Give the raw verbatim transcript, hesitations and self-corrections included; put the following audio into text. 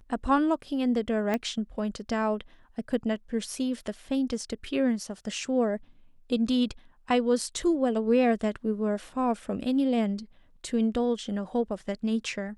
Upon looking in the direction pointed out, I could not perceive the faintest appearance of the shore. Indeed, I was too well aware that we were far from any land to indulge in a hope of that nature.